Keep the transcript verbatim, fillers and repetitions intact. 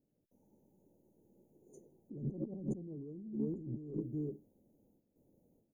La température moyenne est de, de